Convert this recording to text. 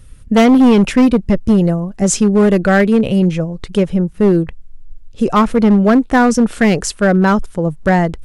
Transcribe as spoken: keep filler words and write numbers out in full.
Then he entreated Peppino, as he would a guardian angel, to give him food. He offered him one thousand francs for a mouthful of bread.